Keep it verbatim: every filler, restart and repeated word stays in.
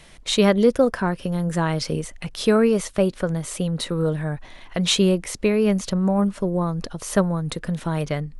She had little carking anxieties, a curious fatefulness seemed to rule her, and she experienced a mournful want of someone to confide in.